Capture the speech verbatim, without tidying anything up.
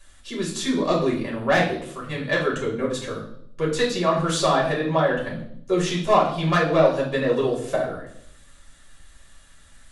She was too ugly and ragged for him ever to have noticed her, but Titty on her side had admired him, though she thought he might well have been a little fatter.